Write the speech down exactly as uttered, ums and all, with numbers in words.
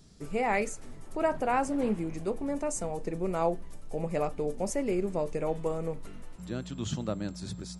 reais por atraso no envio de documentação ao tribunal, como relatou o conselheiro Walter Albano. Diante dos fundamentos